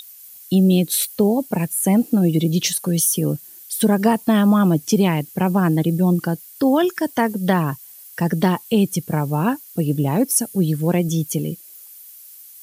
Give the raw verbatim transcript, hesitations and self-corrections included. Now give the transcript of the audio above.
имеет стопроцентную юридическую силу. Суррогатная мама теряет права на ребенка только тогда, когда эти права появляются у его родителей.